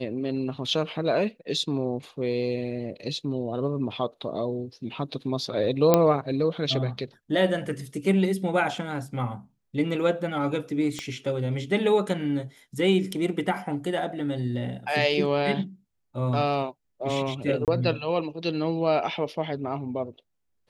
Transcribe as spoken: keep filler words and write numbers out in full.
من خمستاشر حلقة، اسمه في اسمه على باب المحطة أو في محطة مصر، اللي هو اللي هو حاجة شبه اه كده. لا، ده انت تفتكر لي اسمه بقى عشان هسمعه، لان الواد ده انا عجبت بيه الششتاوي ده. مش ده اللي هو كان زي الكبير بتاعهم كده قبل ما ال... في بداية أيوه. الفيلم؟ اه. اه اه الششتاوي. الواد ده اللي هو المفروض إن هو أحرف واحد معاهم برضه.